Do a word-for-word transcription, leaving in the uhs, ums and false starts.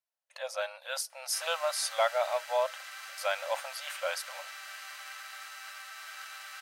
er seinen ersten Silver Slugger Award für seine Offensivleistungen.